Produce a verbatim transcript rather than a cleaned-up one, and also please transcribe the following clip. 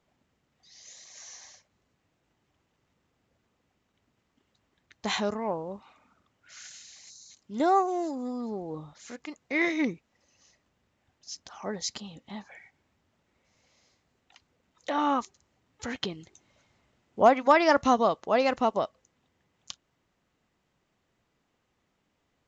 Tahiro. No! Freaking A! It's the hardest game ever. Oh, freaking. Why, why do you gotta pop up? Why do you gotta pop up?